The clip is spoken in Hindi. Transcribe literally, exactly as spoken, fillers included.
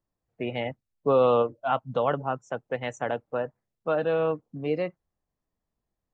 हैं। अ, आप दौड़ भाग सकते हैं सड़क पर पर अ, मेरे